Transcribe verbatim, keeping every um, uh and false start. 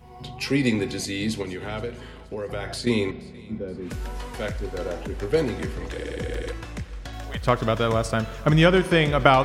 treating the disease when you have it, or a vaccine that is effective at actually preventing you from getting it. We talked about that last time. I mean, the other thing about